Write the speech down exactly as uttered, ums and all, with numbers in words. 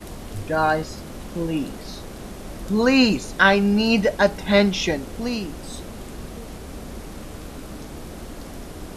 Guys, please. Please, I need attention, please.